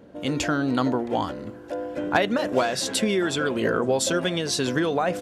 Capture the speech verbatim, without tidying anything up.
Intern number one. I had met Wes two years earlier while serving as his real-life